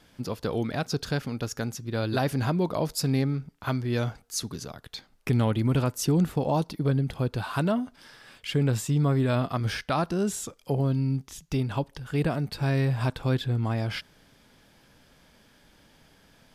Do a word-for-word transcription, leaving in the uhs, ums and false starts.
uns auf der O M R zu treffen und das Ganze wieder live in Hamburg aufzunehmen, haben wir zugesagt. Genau, die Moderation vor Ort übernimmt heute Hanna. Schön, dass sie mal wieder am Start ist, und den Hauptredeanteil hat heute Maja